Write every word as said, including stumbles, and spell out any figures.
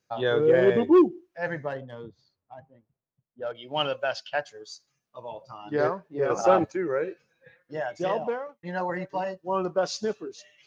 Yogi. Everybody knows, I think, Yogi, one of the best catchers of all time. Yeah, yeah. Uh, son too, right? Yeah, Del Barrow. You know where he played? One of the best sniffers.